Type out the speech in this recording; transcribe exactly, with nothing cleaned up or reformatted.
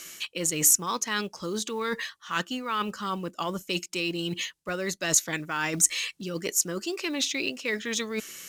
is a small town closed door hockey rom com with all the fake dating, brother's best friend vibes. You'll get smoking chemistry and characters are